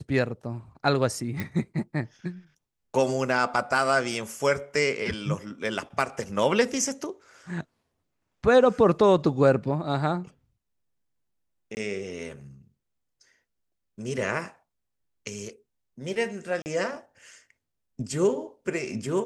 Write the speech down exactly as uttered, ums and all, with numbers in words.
despierto, algo así. Como una patada bien fuerte en los, en las partes nobles, dices tú. Pero por todo tu cuerpo, ajá. Eh, mira, eh, mira, en realidad, yo, pre- yo